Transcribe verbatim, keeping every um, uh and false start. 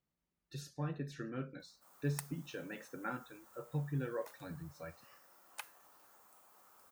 Despite its remoteness, this feature makes the mountain a popular rock climbing site.